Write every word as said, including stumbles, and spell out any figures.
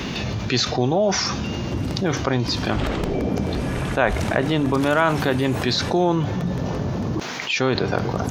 пескунов. Ну, в принципе. Так, один бумеранг, один пескун. Что это такое?